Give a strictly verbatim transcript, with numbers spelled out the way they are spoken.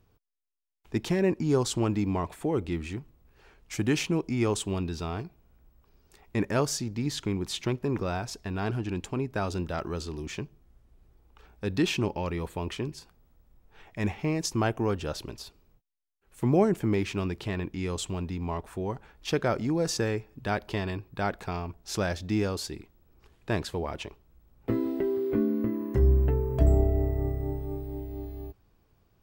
The Canon E O S one D Mark four gives you traditional E O S one design, an L C D screen with strengthened glass and nine hundred twenty thousand dot resolution, additional audio functions, enhanced micro adjustments. For more information on the Canon E O S one D Mark four, check out U S A dot canon dot com slash D L C. Thanks for watching.